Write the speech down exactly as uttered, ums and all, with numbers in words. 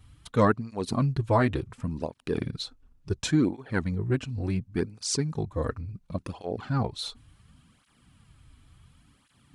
The garden was undivided from Lotge's, the two having originally been the single garden of the whole house.